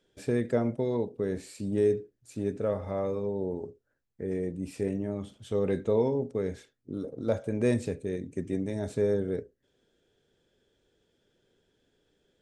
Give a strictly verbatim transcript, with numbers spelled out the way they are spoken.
Ese campo, pues sí he, sí he trabajado eh, diseños, sobre todo, pues la- las tendencias que, que tienden a ser